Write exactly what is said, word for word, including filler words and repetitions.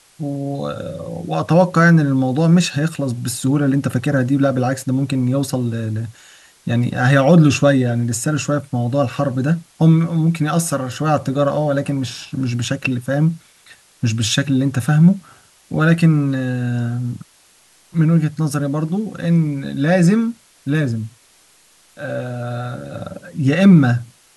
و... واتوقع يعني ان الموضوع مش هيخلص بالسهوله اللي انت فاكرها دي، لا بالعكس ده ممكن يوصل ل... ل... يعني هيقعد له شويه، يعني لسه له شويه في موضوع الحرب ده. هم ممكن يأثر شويه على التجاره اه، ولكن مش مش بشكل فاهم، مش بالشكل اللي انت فاهمه. ولكن آه، من وجهة نظري برضو ان لازم لازم آه، يا اما